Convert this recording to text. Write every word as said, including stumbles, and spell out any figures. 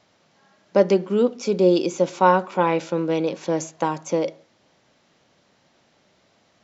But the group today is a far cry from when it first started.